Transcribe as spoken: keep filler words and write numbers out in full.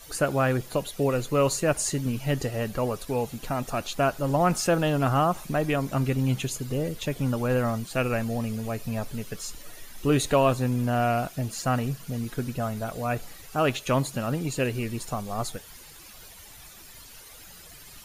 Looks that way with Top Sport as well. South Sydney head-to-head, one dollar twelve. You can't touch that. The line's seventeen and a half. Maybe I'm, I'm getting interested there. Checking the weather on Saturday morning and waking up, and if it's blue skies and uh, and sunny, then you could be going that way. Alex Johnston, I think you said it here this time last week.